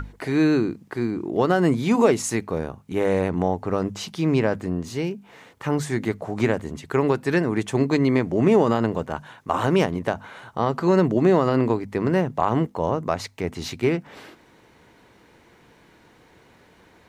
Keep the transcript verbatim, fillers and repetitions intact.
그, 그, 원하는 이유가 있을 거예요. 예, 뭐 그런 튀김이라든지 탕수육의 고기라든지 그런 것들은 우리 종근님의 몸이 원하는 거다. 마음이 아니다. 아, 그거는 몸이 원하는 거기 때문에 마음껏 맛있게 드시길